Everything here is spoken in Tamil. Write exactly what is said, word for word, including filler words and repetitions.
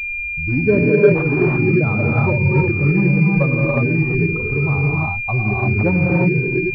அப்புறமா அவங்க